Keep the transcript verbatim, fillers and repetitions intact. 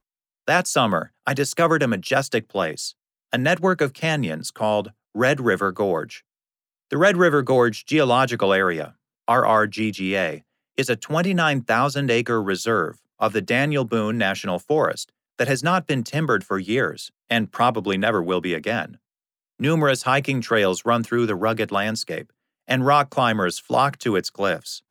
That summer, I discovered a majestic place, a network of canyons called Red River Gorge. The Red River Gorge Geological Area, R R G G A, is a twenty-nine thousand acre reserve of the Daniel Boone National Forest that has not been timbered for years and probably never will be again. Numerous hiking trails run through the rugged landscape, and rock climbers flock to its cliffs.